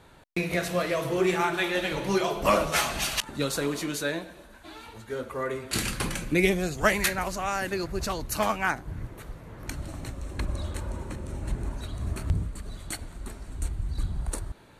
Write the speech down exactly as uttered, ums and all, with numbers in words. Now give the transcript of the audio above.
Guess what? Yo, booty hot nigga, that nigga pull your buttons out. Yo, say what you was saying? What's good, Cardi? Nigga, if it's raining outside, nigga, put your tongue out.